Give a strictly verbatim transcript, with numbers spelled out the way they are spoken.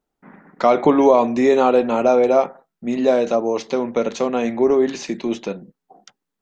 Kalkulu handienaren arabera, mila eta bostehun pertsona inguru hil zituzten.